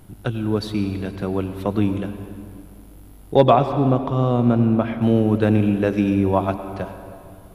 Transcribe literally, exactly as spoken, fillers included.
الوسيلة والفضيلة وابعثه مقاما محمودا الذي وعدته